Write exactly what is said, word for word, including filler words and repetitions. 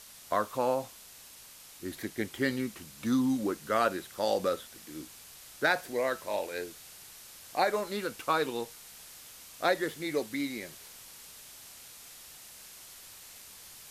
Our call is to continue to do what God has called us to do. That's what our call is. I don't need a title. I just need obedience.